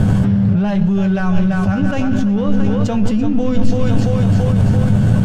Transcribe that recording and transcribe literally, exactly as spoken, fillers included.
lại vừa làm sáng danh Chúa trong chính môi môi môi môi